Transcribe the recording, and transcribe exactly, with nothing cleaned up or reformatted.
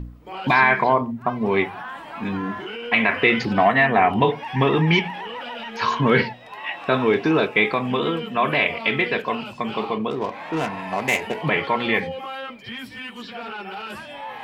ba con, xong rồi ừ, anh đặt tên chúng nó nhá là mốc mỡ mít, xong rồi xong rồi tức là cái con mỡ nó đẻ, em biết là con con con con mỡ của, tức là nó đẻ tận bảy con liền.